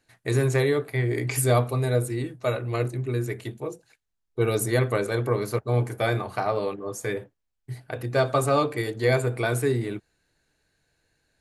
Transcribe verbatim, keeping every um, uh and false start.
¿Es en serio que, que se va a poner así para armar simples equipos? Pero sí, al parecer el profesor como que estaba enojado, no sé. ¿A ti te ha pasado que llegas a clase y el